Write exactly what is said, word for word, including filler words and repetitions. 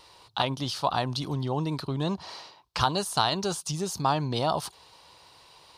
eigentlich vor allem die Union, den Grünen. Kann es sein, dass dieses Mal mehr auf